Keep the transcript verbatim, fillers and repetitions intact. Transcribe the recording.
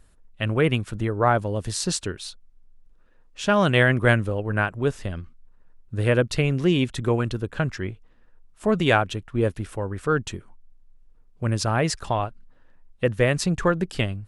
and waiting for the arrival of his sisters. Chaloner and Granville were not with him. They had obtained leave to go into the country, for the object we have before referred to. When his eyes caught, advancing toward the king,